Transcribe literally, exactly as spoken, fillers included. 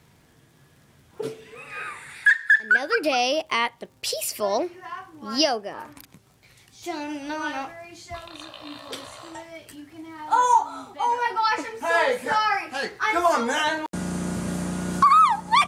Another day at the peaceful yoga. So, no, no. Oh, oh my gosh, I'm so hey, sorry. Hey, I'm come so on, man.